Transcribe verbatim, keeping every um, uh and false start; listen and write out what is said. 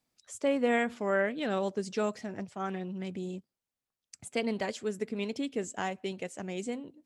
stay there for, you know, all those jokes and, and fun, and maybe stay in touch with the community, because I think it's amazing